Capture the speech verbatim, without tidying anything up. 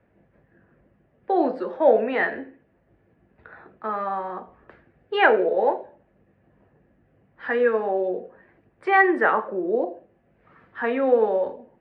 簿子后面，呃，腋窝，还有肩胛骨，还有